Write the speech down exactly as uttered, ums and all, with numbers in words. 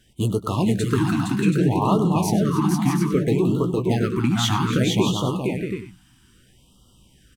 எங்க காலேஜ் ஆறு மாசம் கேள்விப்பட்டதும் அப்படி